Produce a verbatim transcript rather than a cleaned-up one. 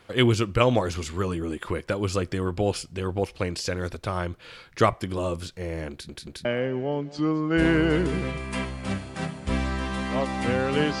It was Belmar's was really, really quick. That was like they were both they were both playing center at the time. Dropped the gloves and I want to live a fairly